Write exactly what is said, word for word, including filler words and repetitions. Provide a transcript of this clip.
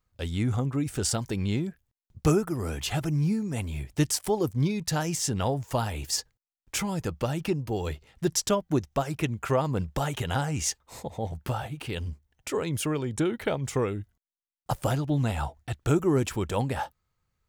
Are you hungry for something new? Burger Urge have a new menu that's full of new tastes and old faves. Try the Bacon Boy that's topped with bacon crumb and bacon A's. Oh, bacon. Dreams really do come true. Available now at Burger Urge Wodonga.